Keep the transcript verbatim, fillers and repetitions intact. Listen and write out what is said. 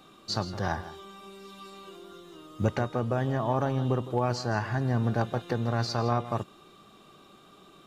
sabda, betapa banyak orang yang berpuasa hanya mendapatkan rasa lapar